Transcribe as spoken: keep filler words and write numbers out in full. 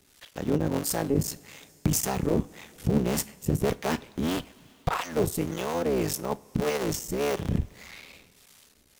Layona González, Pizarro, Funes se acerca y palo, señores, no puede ser.